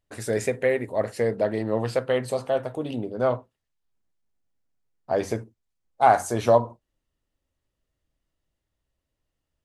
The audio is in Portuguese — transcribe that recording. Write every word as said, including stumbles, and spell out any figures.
Porque isso aí você perde, a hora que você dá game over, você perde suas cartas coringa, entendeu? Aí você. Ah, você joga.